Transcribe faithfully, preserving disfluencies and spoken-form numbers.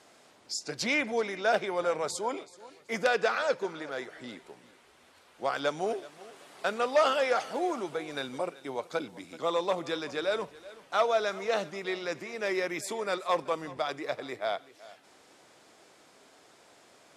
استجيبوا لله وللرسول إذا دعاكم لما يحييكم واعلموا أن الله يحول بين المرء وقلبه. قال الله جل جلاله: أولم يهد للذين يرثون الأرض من بعد أهلها